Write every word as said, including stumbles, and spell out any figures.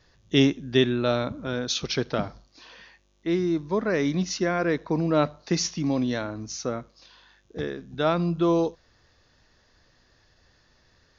e della eh, società. E vorrei iniziare con una testimonianza, eh, dando